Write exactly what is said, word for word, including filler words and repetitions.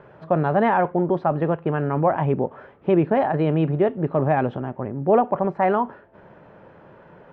খন নাজানে আৰু কোনটো সাবজেক্টত কিমান নম্বৰ আহিব সেই বিষয়ে আজি আমি ভিডিঅ'ত বিশদভাৱে আলোচনা কৰিম বলক প্ৰথম চাই লওঁ